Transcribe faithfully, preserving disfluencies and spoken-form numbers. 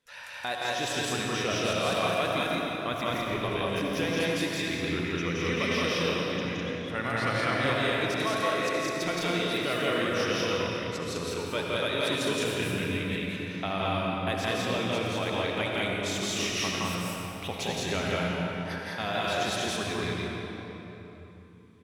That's just a simple show. I think I think you'd love it. James sixty is a really good show. Very much so. Yeah, it's it's totally very very show. But but it's also really unique. Um, and it's loads of like like eight eight switch kind of plotting going on. Uh, it's just just really really.